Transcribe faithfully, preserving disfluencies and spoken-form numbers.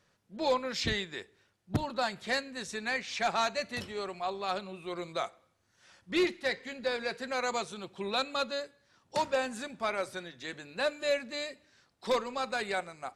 Bu onun şeyiydi. Buradan kendisine şehadet ediyorum Allah'ın huzurunda. Bir tek gün devletin arabasını kullanmadı. O benzin parasını cebinden verdi. Koruma da yanına